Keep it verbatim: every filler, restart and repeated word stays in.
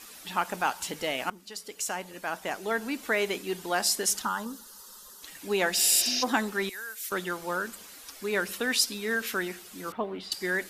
talk about today. I'm just excited about that. Lord, we pray that you'd bless this time. We are so hungrier for your word. We are thirstier for your, your Holy Spirit.